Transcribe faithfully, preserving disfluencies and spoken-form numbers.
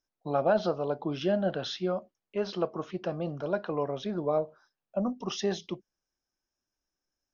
La base de la cogeneració és l'aprofitament de la calor residual en un procés d'oxidació.